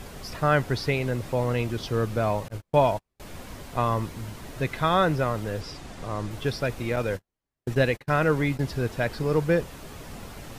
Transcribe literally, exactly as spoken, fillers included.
it's time for Satan and the fallen angels to rebel and fall. Um, the cons on this, um, just like the other, is that it kind of reads into the text a little bit.